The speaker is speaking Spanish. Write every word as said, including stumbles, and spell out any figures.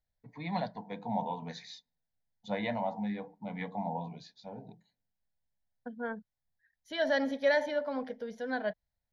Fui y me la topé como dos veces. O sea, ella nomás me dio, me vio como dos veces, ¿sabes? De que, Ajá. Sí, o sea, ni siquiera ha sido como que tuviste una